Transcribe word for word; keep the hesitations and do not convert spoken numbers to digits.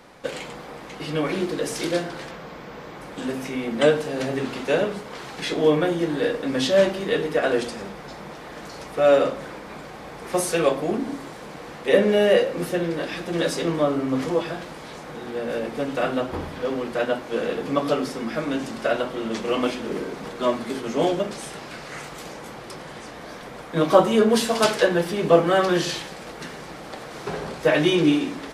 نوعية الأسئلة التي نالتها هذا الكتاب وما هي المشاكل التي عالجتها. ففصل وأقول بأن مثلا حتى من الأسئلة المطروحة كانت تتعلق الأول تعلق كما قال الأستاذ محمد تتعلق بالبرنامج كيف جونغ. القضية مش فقط أن في برنامج تعليمي